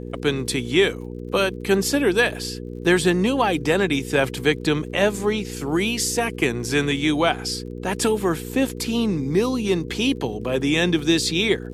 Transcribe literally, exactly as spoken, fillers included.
happen to you. But consider this. There's a new identity theft victim every three seconds in the U S. That's over fifteen million people by the end of this year.